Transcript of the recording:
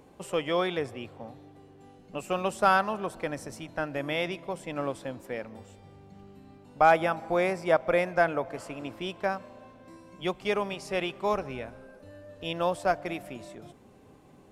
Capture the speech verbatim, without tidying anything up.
Los oyó y les dijo: no son los sanos los que necesitan de médicos, sino los enfermos. Vayan pues y aprendan lo que significa: yo quiero misericordia y no sacrificios.